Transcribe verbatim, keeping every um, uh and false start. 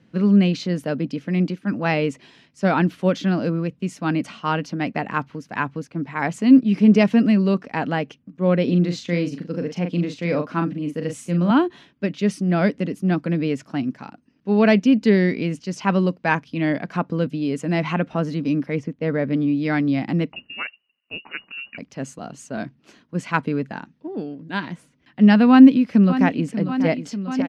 little niches. They'll be different in different ways. So unfortunately with this one, it's harder to make that apples for apples comparison. You can definitely look at like broader industries. You could look at the tech industry or companies that are similar, but just note that it's not going to be as clean cut. But what I did do is just have a look back, you know, a couple of years, and they've had a positive increase with their revenue year on year, and they're like Tesla. So was happy with that. Oh, nice. Another one that you can look one at is a debt.